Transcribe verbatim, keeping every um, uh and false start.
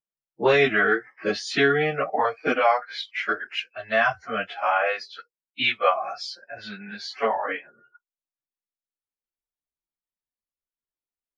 Later, the Syrian Orthodox Church anathematized Ebos as a Nestorian.